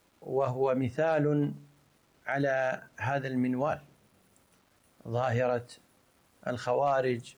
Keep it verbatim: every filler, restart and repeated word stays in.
وهو مثال على هذا المنوال. ظاهرة الخوارج